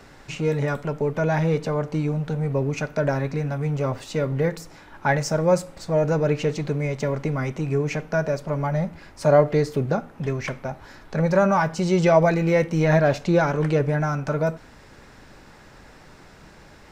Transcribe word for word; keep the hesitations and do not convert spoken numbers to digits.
Official हे आपलं portal आहे, याच्यावरती येऊन तुम्ही बघू शकता डायरेक्टली नवीन जॉब्सचे अपडेट्स आणि सर्व स्पर्धा परीक्षेची तुम्ही याच्यावरती माहिती घेऊ शकता, त्याचप्रमाणे सराव टेस्टसुद्धा देऊ शकता। तर मित्रांनो, आजची जी जॉब आलेली आहे ती आहे राष्ट्रीय आरोग्य अभियानाअंतर्गत